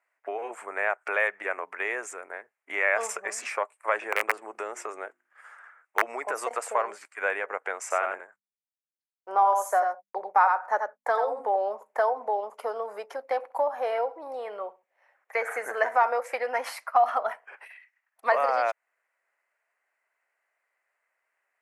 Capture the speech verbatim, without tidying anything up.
povo, né? A plebe, a nobreza, né? E é essa, uhum. esse choque que vai gerando as mudanças, né? Ou muitas outras formas de que daria para pensar, né? Nossa, o papo tá tão bom, tão bom, que eu não vi que o tempo correu, menino. Preciso levar meu filho na escola. Mas ah. a gente